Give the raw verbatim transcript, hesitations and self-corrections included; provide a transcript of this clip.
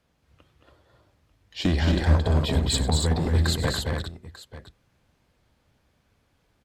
She had her audience already expected.